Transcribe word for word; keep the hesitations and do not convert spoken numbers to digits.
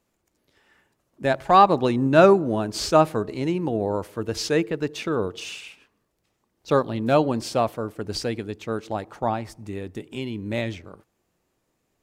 that probably no one suffered any more for the sake of the church. Certainly no one suffered for the sake of the church like Christ did to any measure.